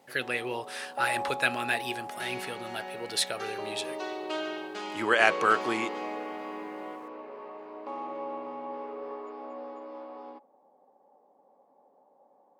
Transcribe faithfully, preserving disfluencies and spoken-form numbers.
record label uh, and put them on that even playing field and let people discover their music. You were at Berklee.